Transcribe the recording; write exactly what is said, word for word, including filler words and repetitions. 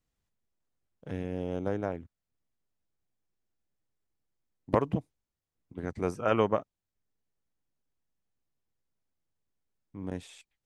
آه ليلى علوي. برضو. دي كانت لازقة له بقى. ماشي.